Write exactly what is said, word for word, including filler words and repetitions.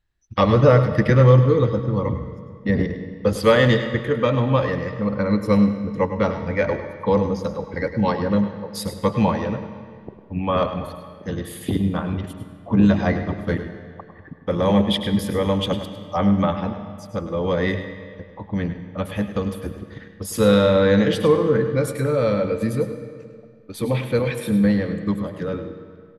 عامة أنا كنت كده برضه لحد ما رحت يعني. بس بقى يعني فكرة بقى إن هما يعني إحنا، أنا مثلا متربي على حاجة أو أفكار مثلا أو حاجات معينة أو تصرفات معينة. هما مختلفين عني في كل حاجة حرفيا. فاللي هو مفيش كيمستري بقى، اللي هو مش عارف تتعامل مع حد، فاللي هو إيه، فكوا مني أنا في حتة وأنت في حتة. بس آه، يعني قشطة برضه لقيت ناس كده لذيذة. بس هما حرفيا واحد في المية من الدفعة كده